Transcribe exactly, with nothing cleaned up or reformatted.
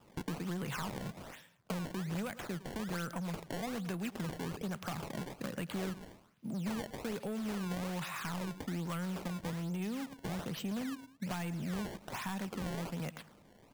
is really hollow. And you actually trigger almost all of the weaknesses in a process, right? Like you're, you actually only know how to learn something new as a human by miscategorizing it